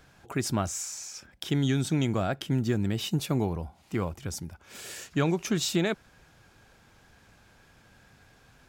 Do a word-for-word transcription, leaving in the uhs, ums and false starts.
크리스마스 김윤숙님과 김지연님의 신청곡으로 띄워드렸습니다. 영국 출신의